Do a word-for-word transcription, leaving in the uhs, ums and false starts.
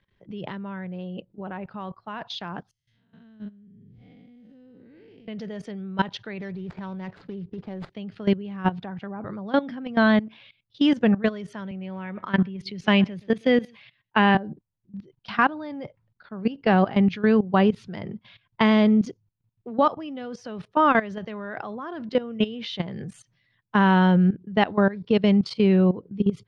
the mRNA, what I call clot shots, into this in much greater detail next week because thankfully we have Doctor Robert Malone coming on. He's been really sounding the alarm on these two scientists. This is uh, Katalin Karikó and Drew Weissman. And what we know so far is that there were a lot of donations um, that were given to these